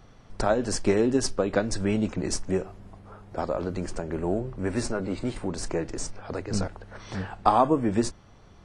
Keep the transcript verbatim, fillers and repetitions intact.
Teil des Geldes bei ganz wenigen ist. Wir, da hat er allerdings dann gelogen. Wir wissen natürlich nicht, wo das Geld ist, hat er gesagt. Mhm. Aber wir wissen,